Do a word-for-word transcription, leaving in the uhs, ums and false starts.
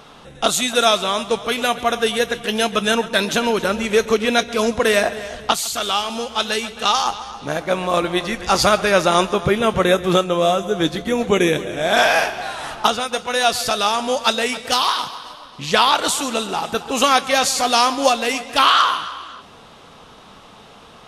असी जरा अजान तो पहला पढ़ दईए तो कई बंदियां नूं टेंशन हो जाती, वेखो जी ना क्यों पढ़िया अस्सलामु अलैका। मैं कहा मौलवी जी असां ते अजान तो पहला पढ़िया, तुसां नमाज दे विच क्यों पढ़िया? असां ते पढ़िया अस्सलामु अलैका या रसूल अल्लाह, ते तुसां आख्या अस्सलामु अलैका।